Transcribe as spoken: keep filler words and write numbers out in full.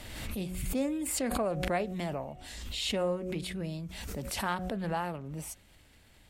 A thin circle of bright metal showed between the top and the bottom of the